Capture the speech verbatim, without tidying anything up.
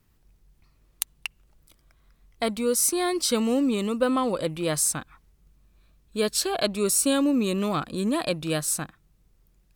Aduosia nkyɛmu mmienu bɛma wo aduasa. Yɛkyɛ aduosia mu mmienu a, yɛnya aduasa.